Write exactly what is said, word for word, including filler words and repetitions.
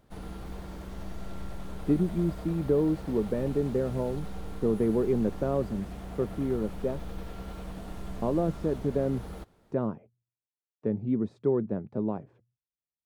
Didn't you see those who abandoned their homes, though they were in the thousands, for fear of death? Allah said to them, "Die." Then He restored them to life.